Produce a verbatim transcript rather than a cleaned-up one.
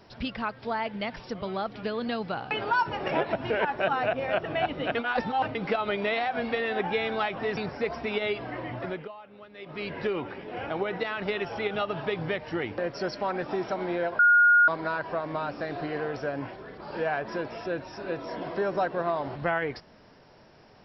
Peacock flag next to beloved Villanova. We love that they have the peacock flag here. It's amazing. That's nothing coming. They haven't been in a game like this in sixty-eight in the Garden when they beat Duke. And we're down here to see another big victory. It's just fun to see some of the alumni from uh, Saint Peter's, and yeah, it's, it's, it's, it's, it feels like we're home. Very excited.